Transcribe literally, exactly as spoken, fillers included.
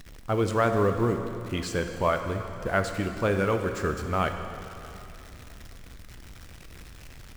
"I was rather a brute," he said quietly, "to ask you to play that overture tonight.